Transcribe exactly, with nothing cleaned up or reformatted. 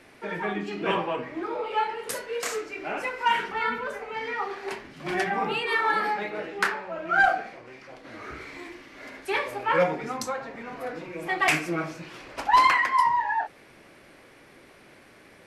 Felicitări! Nu, eu am crezut că pișuci. Ce faci? Păi am fost cu meleu. Bine, mă! Ce? Să fac? Vino încoace, vino încoace. Stai, stai.